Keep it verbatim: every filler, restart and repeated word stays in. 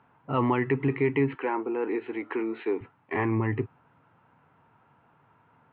A multiplicative scrambler is recursive, and multiplicative